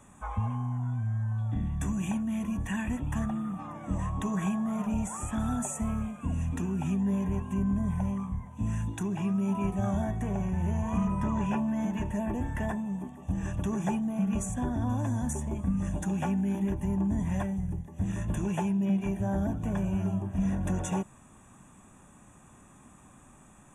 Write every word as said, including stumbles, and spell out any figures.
तू ही मेरी धड़कन, तू ही मेरी सांसें, तू ही मेरे दिन है, तू ही मेरी रातें। तू ही मेरी धड़कन, तू ही मेरी सांसें, तू ही मेरे दिन है, तू ही मेरी रातें। तुझे